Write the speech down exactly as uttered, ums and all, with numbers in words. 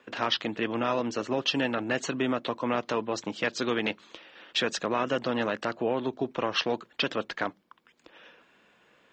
pred Hášským tribunálom za zločiny nad Nedsrbima tokom lata u Bosni i Hercegovini. Švedska vlada donijela je takvu odluku prošlog četvrtka.